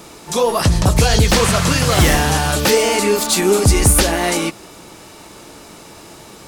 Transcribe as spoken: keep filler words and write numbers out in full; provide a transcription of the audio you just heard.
Гова, а про него забыла. Я верю в чудеса и